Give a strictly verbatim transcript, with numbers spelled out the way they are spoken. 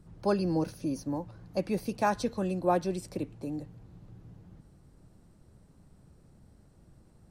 Polimorfismo è più efficace con linguaggio di scripting.